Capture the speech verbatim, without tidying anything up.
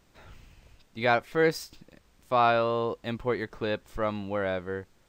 you got first file, import your clip from wherever.